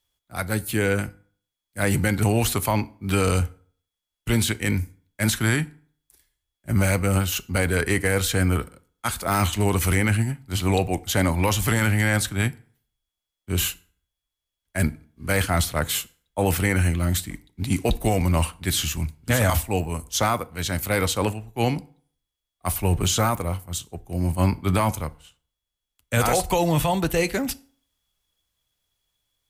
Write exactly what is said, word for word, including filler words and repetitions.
Ja, dat je, ja, je bent de hoogste van de prinsen in Enschede. En we hebben bij de E K R zijn er acht aangesloten verenigingen. Dus er lopen ook, zijn ook losse verenigingen in Enschede. Dus, en wij gaan straks alle verenigingen langs die, die opkomen nog dit seizoen. Dus ja, ja. afgelopen zaterdag, wij zijn vrijdag zelf opgekomen. Afgelopen zaterdag was het opkomen van de Daaltrappers. En het Naast... opkomen van betekent?